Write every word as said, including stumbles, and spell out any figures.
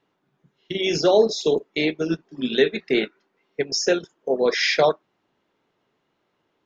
He is also able to levitate himself over short